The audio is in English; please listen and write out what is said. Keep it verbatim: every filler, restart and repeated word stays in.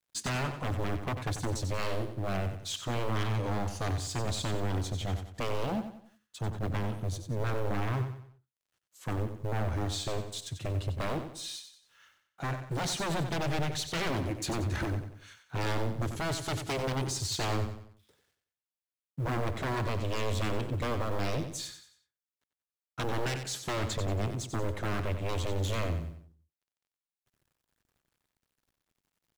start of my podcasting today with screenwriter, author, singer-songwriter Jeff Dean, talking about his memoir, From Mohair Suits to Kinky Boots. Uh, this was a bit of an experiment, it turned out. Um, the first fifteen minutes or so were recorded using Google Meet, and the next forty minutes were recorded using Zoom.